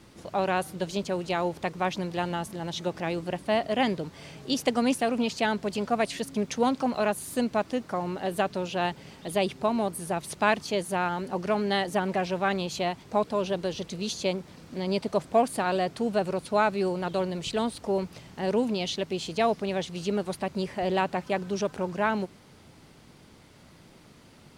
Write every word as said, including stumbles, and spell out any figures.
oraz do wzięcia udziału w tak ważnym dla nas, dla naszego kraju w referendum. I z tego miejsca również chciałam podziękować wszystkim członkom oraz sympatykom za to, że za ich pomoc, za wsparcie, za ogromne zaangażowanie się po to, żeby rzeczywiście nie tylko w Polsce, ale tu we Wrocławiu, na Dolnym Śląsku również lepiej się działo, ponieważ widzimy w ostatnich latach, jak dużo programów